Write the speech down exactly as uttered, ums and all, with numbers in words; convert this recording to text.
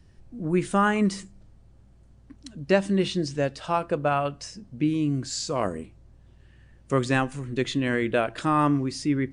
We find definitions that talk about being sorry. For example, from dictionary dot com, we see